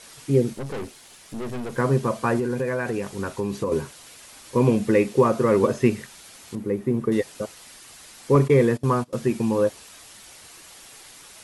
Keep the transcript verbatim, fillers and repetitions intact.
Bien, ok. Diciendo que a mi papá yo le regalaría una consola, como un Play cuatro o algo así, un Play cinco ya está. Porque él es más así como de,